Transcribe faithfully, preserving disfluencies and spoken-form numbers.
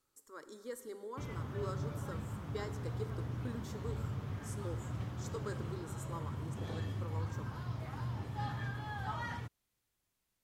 И если можно, уложиться в пять каких-то ключевых слов. Что бы это были за слова, если говорить про волчок?